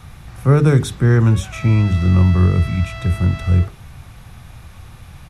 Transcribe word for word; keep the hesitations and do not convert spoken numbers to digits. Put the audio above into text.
Further experiments changed the number of each different type.